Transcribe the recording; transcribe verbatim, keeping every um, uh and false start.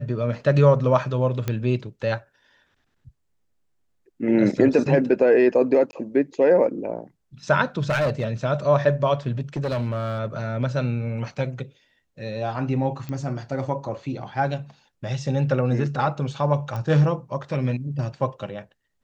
بيبقى محتاج يقعد لوحده برضه في البيت وبتاع. امم بس انت بس انت بتحب ت- ايه تقضي وقت في البيت شويه ولا؟ ساعات وساعات يعني، ساعات اه احب اقعد في البيت كده لما ابقى مثلا محتاج، آه، عندي موقف مثلا محتاج افكر فيه او حاجه، بحيث ان انت لو مم. نزلت قعدت مع اصحابك هتهرب اكتر من ان انت هتفكر يعني.